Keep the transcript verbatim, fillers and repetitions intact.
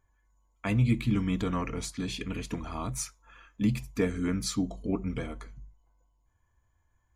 Einige Kilometer nordöstlich in Richtung Harz liegt der Höhenzug Rothenberg.